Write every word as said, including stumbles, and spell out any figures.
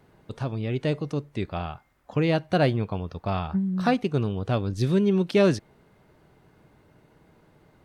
多分やりたいことっていうか、これやったらいいのかもとか、うん、書いていくのも多分自分に向き合う